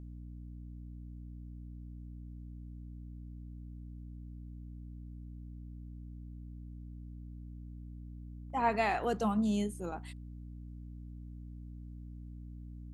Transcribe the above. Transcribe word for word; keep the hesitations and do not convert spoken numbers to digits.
大概我懂你意思了。